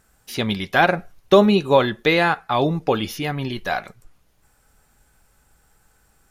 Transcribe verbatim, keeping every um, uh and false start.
militar, Tommy golpea a un policía militar.